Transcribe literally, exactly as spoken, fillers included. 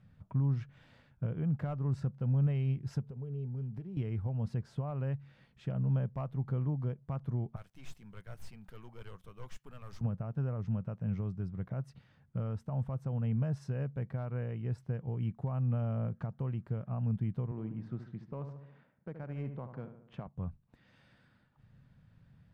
Cluj în cadrul săptămânii, săptămânii mândriei homosexuale, și anume patru, călugă, patru artiști îmbrăcați în călugări ortodoxi până la jumătate, de la jumătate în jos dezbrăcați, stau în fața unei mese pe care este o icoană catolică a Mântuitorului Iisus Hristos, pe care ei toacă ceapă.